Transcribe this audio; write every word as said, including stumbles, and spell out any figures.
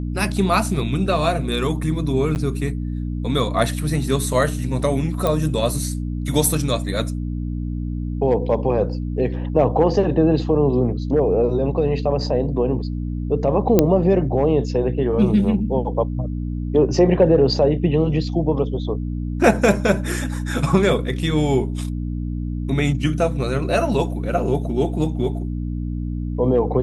Ah, que massa, meu. Muito da hora. Melhorou o clima do olho, não sei o quê. Ô, meu, acho que, tipo assim, a gente deu sorte de encontrar o único canal de idosos que gostou de nós, tá ligado? Pô, papo reto. E- Não, com certeza eles foram os únicos. Meu, eu lembro quando a gente tava saindo do ônibus. Eu tava com uma vergonha de sair daquele ônibus, meu. Pô, papo reto. Eu, sem brincadeira, eu saí pedindo desculpa pras pessoas. Ô, meu, é que o, o mendigo que tava com nós era, era louco, era louco, louco, louco, louco. Ô, meu,